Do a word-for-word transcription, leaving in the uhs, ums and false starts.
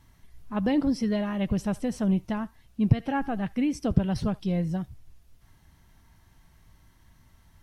A ben considerare questa stessa unità impetrata da Cristo per la sua Chiesa.